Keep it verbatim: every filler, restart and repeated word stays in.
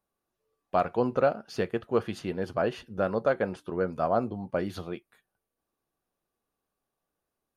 Per contra, si aquest coeficient és baix, denota que ens trobem davant d'un país ric.